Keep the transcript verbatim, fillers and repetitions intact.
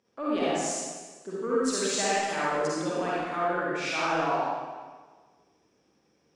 Oh yes, the brutes are sad cowards and don't like powder or shot at all.